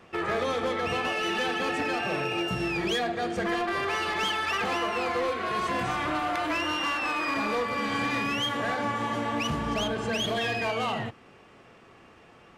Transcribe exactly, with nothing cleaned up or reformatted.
E allora voi capite, il a cazzo capo, il a cazzo capo, capo, capo, che si allora così, eh, stare sempre a calare.